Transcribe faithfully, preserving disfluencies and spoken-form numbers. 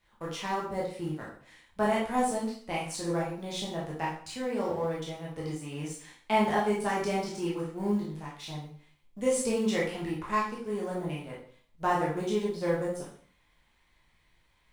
or childbed fever. But at present, thanks to the recognition of the bacterial origin of the disease and of its identity with wound infection, this danger can be practically eliminated by the rigid observance of